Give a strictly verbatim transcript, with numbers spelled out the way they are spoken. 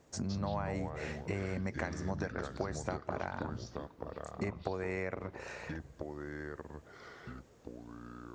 no hay eh, mecanismos de respuesta para eh, poder